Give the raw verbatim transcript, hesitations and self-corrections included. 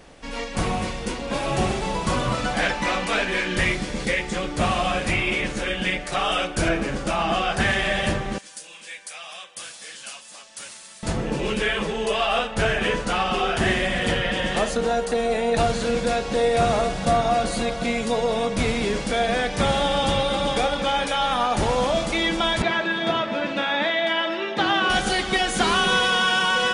करता है उनका बदला फकत उन्हें हुआ करता है। हसरते हजरते अब्बास की होगी पैकार, करबला होगी मगर अब नए अंदाज के साथ।